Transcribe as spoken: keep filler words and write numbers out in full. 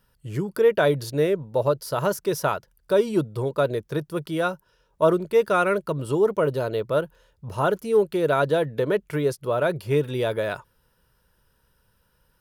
Eucratides ने, बहुत साहस के साथ, कई युद्धों का नेतृत्व किया, और उनके कारण कमज़ोर पड़ जाने पर, भारतीयों के राजा डेमेट्रियस द्वारा घेर लिया गया।